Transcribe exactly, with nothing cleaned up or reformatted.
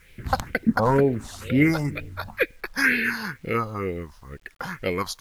Oh shit. Oh fuck. I love